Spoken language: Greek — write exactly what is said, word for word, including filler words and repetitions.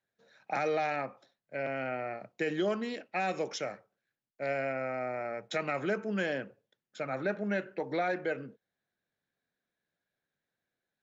αλλά ε, τελειώνει άδοξα. Ε, ξαναβλέπουνε, ξαναβλέπουνε τον Κλάιμπερν